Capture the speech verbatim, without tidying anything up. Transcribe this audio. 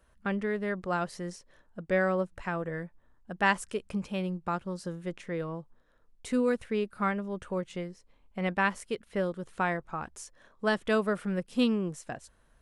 under their blouses a barrel of powder, a basket containing bottles of vitriol, two or three carnival torches, and a basket filled with fire-pots, left over from the king's festival.